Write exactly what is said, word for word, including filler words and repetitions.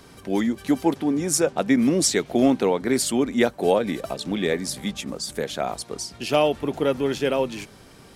apoio que oportuniza a denúncia contra o agressor e acolhe as mulheres vítimas, fecha aspas. Já o procurador-geral de